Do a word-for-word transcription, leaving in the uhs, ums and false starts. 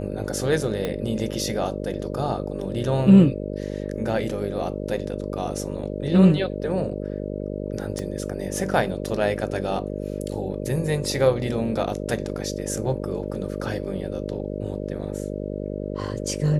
なんかそれぞれに歴史があったりとか、この理論がいろいろあったりだとか、その理論によっても、うん、なんていうんですかね、世界の捉え方がこう全然違う理論があったりとかして、すごく奥の深い分野だと思ってます。あ、違い